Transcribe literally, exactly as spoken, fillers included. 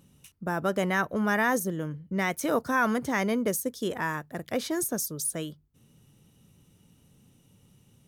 Babagana Umara Zulum na taimakawa mutanen da suke a ƙarƙashinsa sosai.